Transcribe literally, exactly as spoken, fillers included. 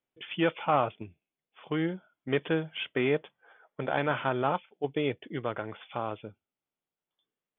Vier Phasen: Früh, Mittel, Spät und eine Halaf-Obed-Übergangsphase.